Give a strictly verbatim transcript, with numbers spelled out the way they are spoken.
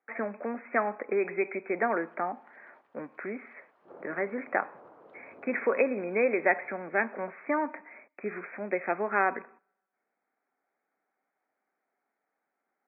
actions conscientes et exécutées dans le temps ont plus de résultats. Qu'il faut éliminer les actions inconscientes qui vous sont défavorables.